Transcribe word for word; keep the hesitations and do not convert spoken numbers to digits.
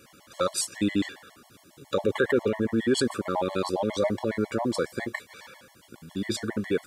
That's the double kicker that I'm going to be using for now, as long as I'm playing the drums. I think these are going to be a